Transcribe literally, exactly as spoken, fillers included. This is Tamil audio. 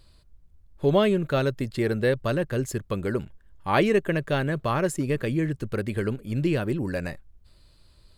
ஹுமாயூன் காலத்தைச் சேர்ந்த பல கல் சிற்பங்களும் ஆயிரக்கணக்கான பாரசீக கையெழுத்துப் பிரதிகளும் இந்தியாவில் உள்ளன.